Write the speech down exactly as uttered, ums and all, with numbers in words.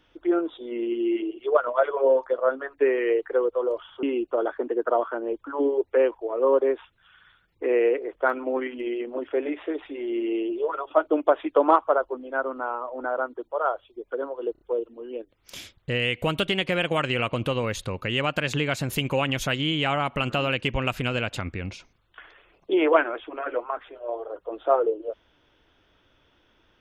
Champions y, y bueno, algo que realmente creo que todos los y toda la gente que trabaja en el club, Pep, jugadores, eh, están muy muy felices y, y bueno, falta un pasito más para culminar una, una gran temporada, así que esperemos que les pueda ir muy bien. Eh, ¿Cuánto tiene que ver Guardiola con todo esto? Que lleva tres ligas en cinco años allí y ahora ha plantado al equipo en la final de la Champions. Y bueno, es uno de los máximos responsables, ¿no?